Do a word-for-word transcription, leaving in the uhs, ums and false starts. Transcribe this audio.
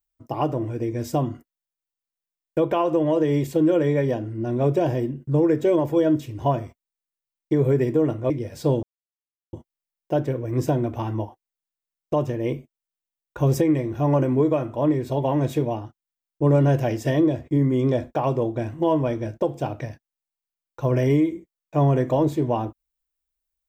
打動佢哋嘅心，又教導我哋信咗你嘅人能夠真係努力將個福音傳開，叫佢哋都能夠耶穌得着永生嘅盼望。多謝你，求聖靈向我哋每個人講你所講嘅說話，無論係提醒嘅、勸勉嘅、教導嘅、安慰嘅、督責嘅，求你向我哋講說話，